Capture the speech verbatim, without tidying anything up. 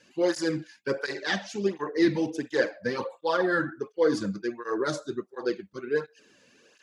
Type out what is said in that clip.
poison that they actually were able to get. They acquired the poison, but they were arrested before they could put it in.